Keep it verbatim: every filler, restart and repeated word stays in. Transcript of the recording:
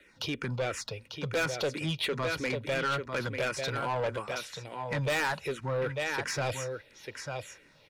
Keep investing. Keep the best investing. of each of the us made better by the best in all of us. And that is where success, where success